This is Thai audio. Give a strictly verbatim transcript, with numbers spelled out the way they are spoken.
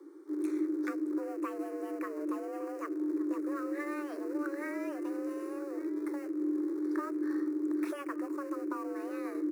มึงใจเย็นๆก่อนมึงใจเย็นๆมึงอย่าอย่าเพิ่งร้องไห้อย่าเพิ่งร้องไห้ใจเย็นคือก็เคลียร์กับทุกคนตรงๆไหมอ่ะ